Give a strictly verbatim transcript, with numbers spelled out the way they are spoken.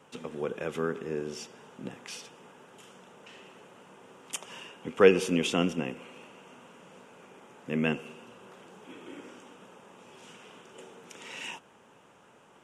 of whatever is next. We pray this in your Son's name. Amen.